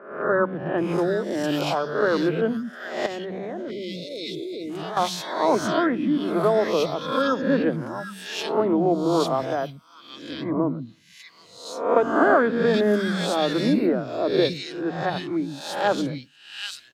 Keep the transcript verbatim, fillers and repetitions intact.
prayer potential and our prayer mission. And uh, I'll encourage you to develop a, a prayer vision. I'll explain a little more about that in a few moments. But prayer has been in uh, the media a bit this past week, hasn't it?